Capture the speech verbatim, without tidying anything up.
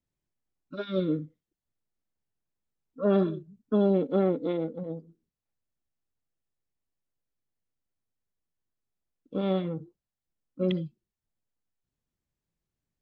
อืมอืมอืมอืมอืมอืมอืมอืม